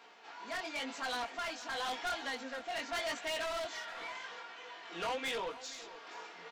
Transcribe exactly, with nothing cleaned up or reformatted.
Ja li llença la faixa l'alcalde Josep Félix Ballesteros. nou minuts.